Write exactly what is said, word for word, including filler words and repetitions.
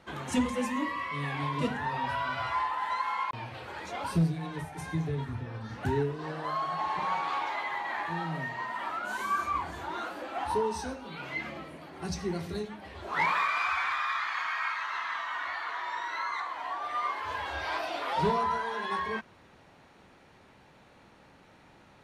Siapa saya semua? Iya, okay. Susunya speed dari gitu. Sosun, acho que na frente. Joga na frente.